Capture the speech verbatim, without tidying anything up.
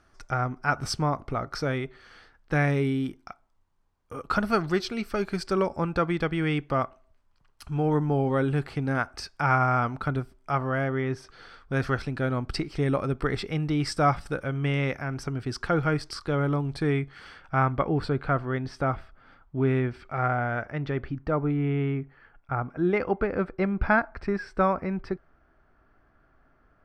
um, at the Smart Plug. So they kind of originally focused a lot on W W E, but more and more are looking at um, kind of other areas where there's wrestling going on, particularly a lot of the British indie stuff that Amir and some of his co-hosts go along to, um, but also covering stuff with uh, N J P W. Um, a little bit of Impact is starting to